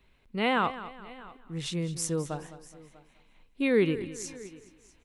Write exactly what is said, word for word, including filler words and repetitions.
Now, resumed Silver, here it is.